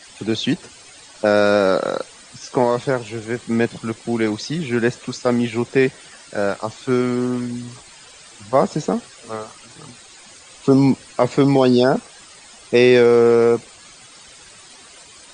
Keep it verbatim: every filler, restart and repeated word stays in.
tout de suite. Euh, ce qu'on va faire, je vais mettre le poulet aussi. Je laisse tout ça mijoter euh, à feu bas, c'est ça? Ouais. Feu, à feu moyen. Et euh,